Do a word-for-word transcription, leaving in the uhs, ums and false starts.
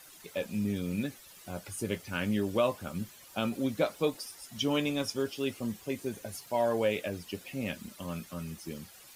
at noon uh, Pacific time. You're welcome. Um, we've got folks joining us virtually from places as far away as Japan on, on Zoom.